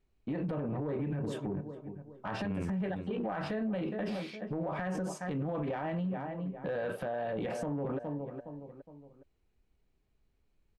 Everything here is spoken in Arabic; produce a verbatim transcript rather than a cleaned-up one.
يقدر ان هو يجيبها بسهوله، عشان امم تسهل عليه وعشان ما يبقاش هو حاسس ان هو بيعاني آه، فيحصل له